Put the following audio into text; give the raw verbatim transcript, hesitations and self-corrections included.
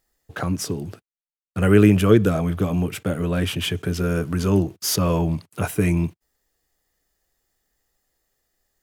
cancelled. And I really enjoyed that, and we've got a much better relationship as a result. So I think